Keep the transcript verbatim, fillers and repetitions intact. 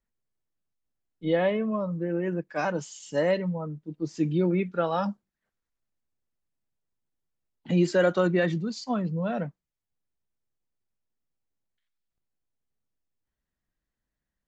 E aí, mano, beleza? Cara, sério, mano, tu conseguiu ir pra lá? E isso era a tua viagem dos sonhos, não era?